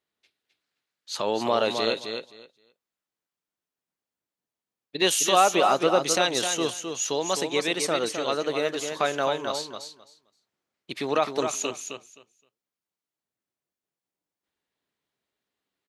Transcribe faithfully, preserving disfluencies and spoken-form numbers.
Savunma aracı. Bir de su, bir de abi, su adada, adada bir saniye, bir saniye su. Su, su olmasa geberirsin adada. Çünkü adada genelde su kaynağı olmaz. olmaz. İpi bıraktım, su. su.